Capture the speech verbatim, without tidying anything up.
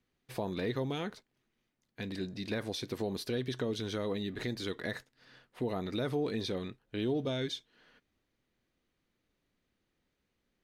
van Lego maakt. En die, die levels zitten vol met streepjescodes en zo. En je begint dus ook echt vooraan het level in zo'n rioolbuis.